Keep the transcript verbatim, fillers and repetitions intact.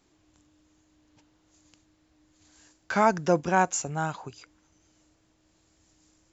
как добраться нахуй